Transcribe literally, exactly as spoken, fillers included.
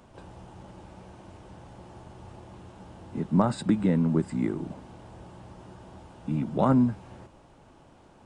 It must begin with you. E one